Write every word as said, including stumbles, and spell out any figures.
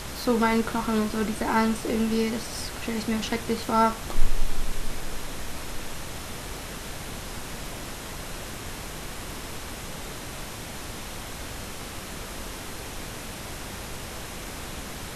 zu meinen Knochen und so, diese Angst irgendwie, das stelle ich mir schrecklich vor.